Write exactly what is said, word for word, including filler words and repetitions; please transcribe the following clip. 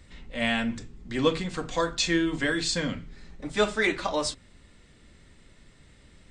And be looking for part two very soon. And feel free to call us.